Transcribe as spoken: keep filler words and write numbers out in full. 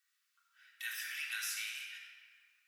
Der Fühlinger See